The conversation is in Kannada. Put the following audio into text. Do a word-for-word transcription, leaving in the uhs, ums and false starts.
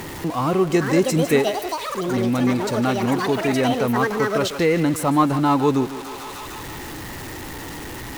ಆರೋಗ್ಯದ್ದೇ ಚಿಂತೆ. ನಿಮ್ಮನ್ನು ನೀವು ಚೆನ್ನಾಗಿ ನೋಡ್ಕೋತೀರಿ ಅಂತ ಮಾತು ಕೊಟ್ಟರಷ್ಟೇ ನಂಗೆ ಸಮಾಧಾನ ಆಗೋದು.